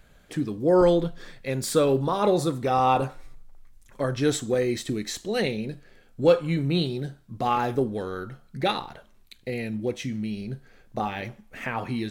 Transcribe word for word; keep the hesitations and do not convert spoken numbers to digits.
to the world. And so models of God are just ways to explain what you mean by the word God and what you mean by how he is